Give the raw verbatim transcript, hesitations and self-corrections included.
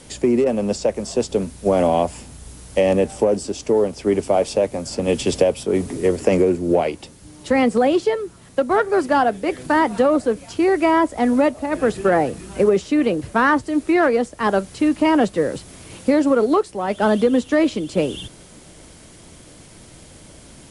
feet in and the second system went off, and it floods the store in three to five seconds, and it just absolutely, everything goes white. Translation? The burglars got a big fat dose of tear gas and red pepper spray. It was shooting fast and furious out of two canisters. Here's what it looks like on a demonstration tape.